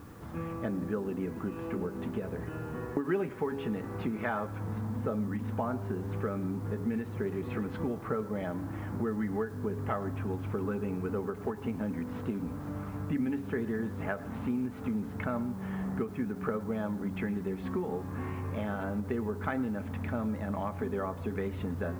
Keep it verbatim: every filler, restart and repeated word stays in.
and the ability of groups to work together. We're really fortunate to have some responses from administrators from a school program where we work with Power Tools for Living with over fourteen hundred students. The administrators have seen the students come, go through the program, return to their school, and they were kind enough to come and offer their observations as